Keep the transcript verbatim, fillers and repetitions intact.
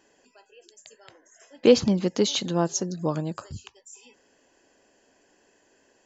песни две тысячи двадцать сборник